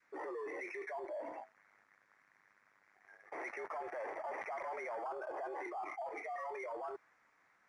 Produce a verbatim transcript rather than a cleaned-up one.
Hello, C Q contest. C Q contest, Oscar Romeo one, Zanzibar. Oscar Romeo one.